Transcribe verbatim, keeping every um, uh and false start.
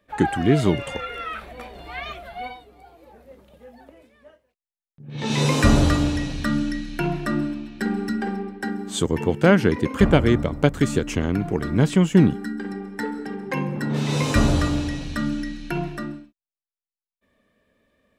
que tous les autres. Ce reportage a été préparé par Patricia Chan pour les Nations Unies.